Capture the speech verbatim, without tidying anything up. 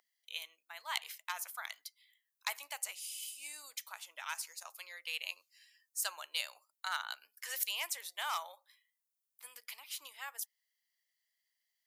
in my life as a friend? I think that's a huge question to ask yourself when you're dating someone new. Um, because if the answer is no, then the connection you have is